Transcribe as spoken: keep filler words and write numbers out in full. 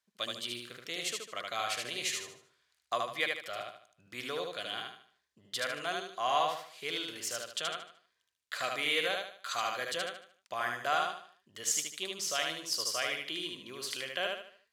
पञ्जीकृतेषु प्रकाशनेषु अव्यक्त बिलोकन, journal of hill research, खबेर खागज, Panda, the Sikkim science society newsletter,